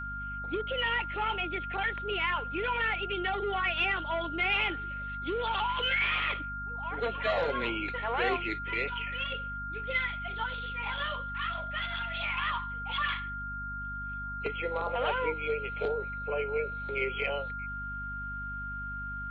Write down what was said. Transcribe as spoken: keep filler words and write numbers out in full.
You cannot come and just curse me out. You don't even know who I am, old man. You old man! Who are you? What's wrong with me, you crazy bitch? You cannot. Is all you can say hello? Ow! Come over here! Ow! Ow! Did your mama not give you any toys to play with when you was young?